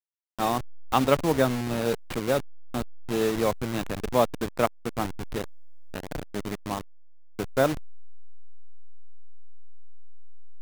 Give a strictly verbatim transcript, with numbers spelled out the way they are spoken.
Ja, andra frågan eh, tror jag att eh, jag kunde egentligen, det var att det straff för Frankrike eh, vilket man själv